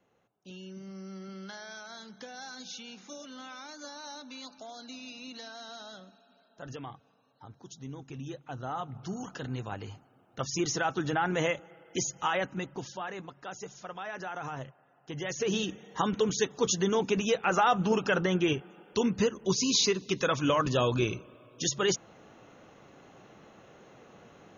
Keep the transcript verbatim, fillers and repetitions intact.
إنا كاشف العذاب قليلا। तर्जमा, हम कुछ दिनों के लिए अजाब दूर करने वाले हैं। तफसीर सिरातुल जनान में है, इस आयत में कुफ्फारे मक्का से फरमाया जा रहा है कि जैसे ही हम तुमसे कुछ दिनों के लिए अजाब दूर कर देंगे, तुम फिर उसी शिर्क की तरफ लौट जाओगे जिस पर इस